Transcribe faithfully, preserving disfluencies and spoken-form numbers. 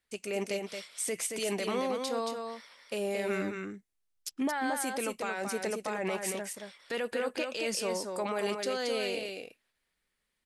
si el cliente se extiende mucho, eh, nada, si te lo pagan, si te lo pagan extra. Pero creo que eso, como el hecho de